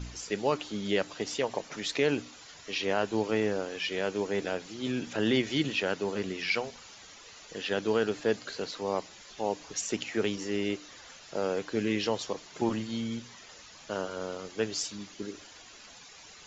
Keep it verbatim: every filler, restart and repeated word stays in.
c'est moi qui ai apprécié encore plus qu'elle. J'ai adoré, euh, j'ai adoré la ville, enfin les villes, j'ai adoré les gens, j'ai adoré le fait que ça soit propre, sécurisé, euh, que les gens soient polis, euh, même si